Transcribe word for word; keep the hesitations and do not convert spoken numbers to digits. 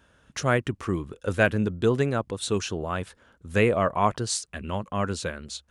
tried to prove that in the building up of social life, they are artists and not artisans.